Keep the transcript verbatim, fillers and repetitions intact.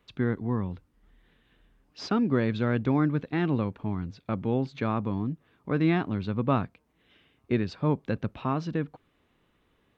spirit world. Some graves are adorned with antelope horns, a bull's jawbone, or the antlers of a buck. It is hoped that the positive